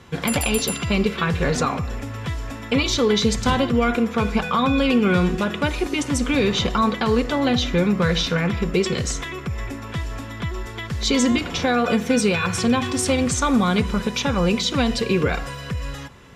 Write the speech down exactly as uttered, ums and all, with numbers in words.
at the age of twenty-five years old. Initially, she started working from her own living room, but when her business grew, she owned a little less room where she ran her business. She is a big travel enthusiast, and after saving some money for her traveling, she went to Europe.